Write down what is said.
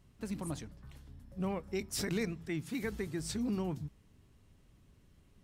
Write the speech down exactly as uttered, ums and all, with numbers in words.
desinformación. No, excelente. Y fíjate que si uno